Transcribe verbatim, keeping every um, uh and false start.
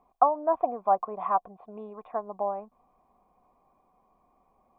"Oh, nothing is likely to happen to me," returned the boy.